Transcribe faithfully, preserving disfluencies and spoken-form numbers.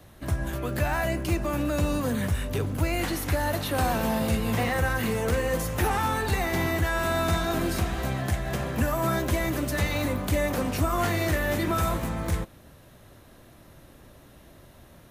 We gotta keep on moving, yeah, we just gotta try. And I hear it's calling us. No one can contain it, can't control it anymore.